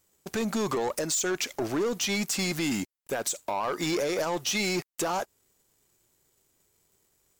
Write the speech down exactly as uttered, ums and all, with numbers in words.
Open Google and search RealG T V. That's R E A L G dot